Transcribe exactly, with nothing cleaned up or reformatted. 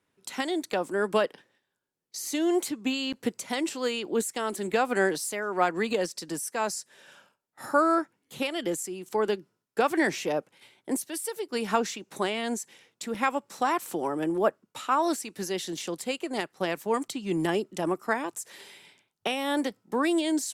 lieutenant governor, but soon to be potentially Wisconsin governor, Sarah Rodriguez, to discuss her candidacy for the governorship and specifically how she plans to have a platform and what policy positions she'll take in that platform to unite Democrats and bring in